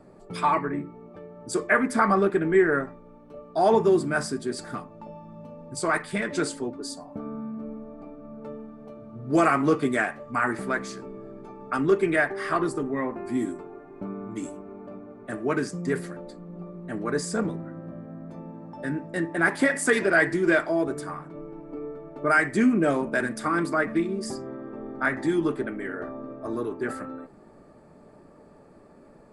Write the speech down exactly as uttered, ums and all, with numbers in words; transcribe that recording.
poverty. And so every time I look in the mirror, all of those messages come. And so I can't just focus on what I'm looking at, my reflection. I'm looking at how does the world view me, and what is different and what is similar. And, and, and I can't say that I do that all the time, but I do know that in times like these, I do look in the mirror a little differently.